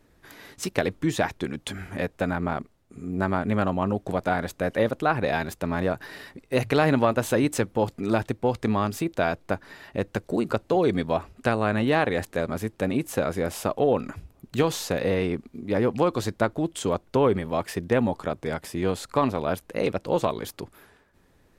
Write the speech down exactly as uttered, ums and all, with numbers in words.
sikäli pysähtynyt, että nämä nämä nimenomaan nukkuvat äänestäjät eivät lähde äänestämään. Ja ehkä lähinnä vaan tässä itse pohti, lähti pohtimaan sitä, että, että kuinka toimiva tällainen järjestelmä sitten itse asiassa on, jos se ei, ja voiko sitä kutsua toimivaksi demokratiaksi, jos kansalaiset eivät osallistu